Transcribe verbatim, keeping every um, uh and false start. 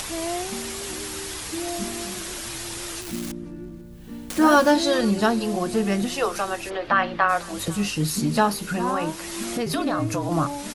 对啊，但是你知道英国这边就是有专门针对大一、大二同学去实习，叫 Spring Week， 也就两周嘛。